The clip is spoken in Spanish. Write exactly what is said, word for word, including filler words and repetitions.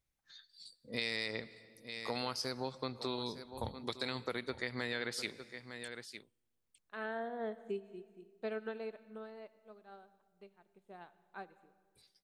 Eh, ¿cómo haces vos con tu... con- vos tenés un perrito que es medio agresivo? Ah, sí, sí, sí. Pero no, le, no he logrado dejar que sea agresivo.